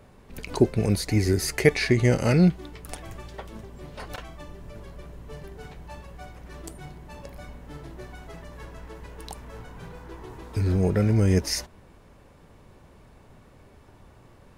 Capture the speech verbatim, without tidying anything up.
Gucken uns diese Sketche hier an. So, dann nehmen wir jetzt